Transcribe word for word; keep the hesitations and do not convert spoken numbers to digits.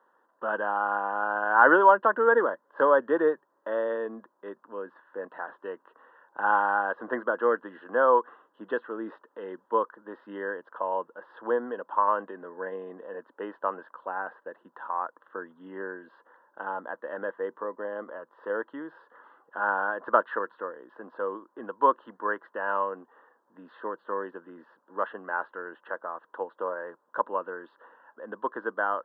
But uh, I really wanted to talk to him anyway. So I did it, and it was fantastic. Uh, some things about George that you should know. He just released a book this year. It's called A Swim in a Pond in the Rain, and it's based on this class that he taught for years um, at the M F A program at Syracuse. Uh, it's about short stories. And so in the book, he breaks down these short stories of these Russian masters, Chekhov, Tolstoy, a couple others. And the book is about